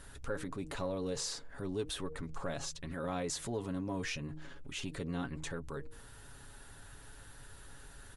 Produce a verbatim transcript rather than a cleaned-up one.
perfectly colorless. Her lips were compressed, and her eyes full of an emotion which he could not interpret.